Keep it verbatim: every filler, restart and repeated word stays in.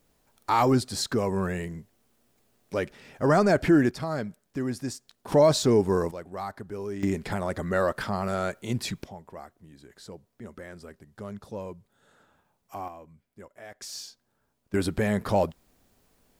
I was discovering, like, around that period of time, there was this crossover of like rockabilly and kind of like Americana into punk rock music. So, you know, bands like the Gun Club, um, you know, X. There's a band called